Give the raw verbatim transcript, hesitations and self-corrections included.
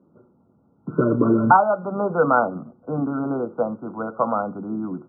Sorry, balance. I have the measurement in the relationship where I come on to the youth.